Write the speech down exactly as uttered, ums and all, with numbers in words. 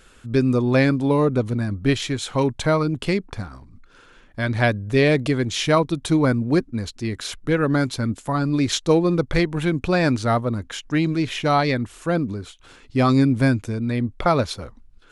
been the landlord of an ambitious hotel in Cape Town, and had there given shelter to and witnessed the experiments and finally stolen the papers and plans of an extremely shy and friendless young inventor named Palliser.